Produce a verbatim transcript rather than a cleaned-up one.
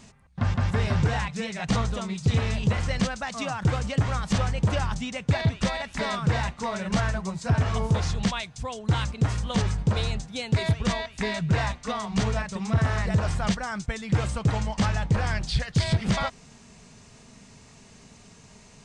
Black llega todo mi G. Desde Nueva York, y el Bronx conectado directo a tu corazón. Black con hermano Gonzalo. Official Mike Pro, locking these flows. Me entiendes, bro. The Black con Mulato Man. Ya lo sabrán, peligroso como alacrán.